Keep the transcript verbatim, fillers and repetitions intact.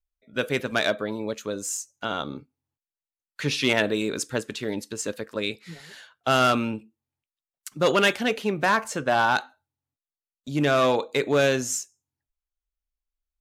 the faith of my upbringing, which was um, Christianity. It was Presbyterian specifically. Yeah. Um, but when I kind of came back to that, you know, it was,